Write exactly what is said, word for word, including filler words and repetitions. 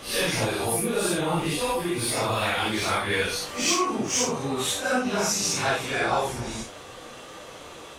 Deshalb auf Mürse noch nicht auf Lebenszauberei angesagt wird. Schon gut, schon gut. Dann lass ich sie halt wieder laufen.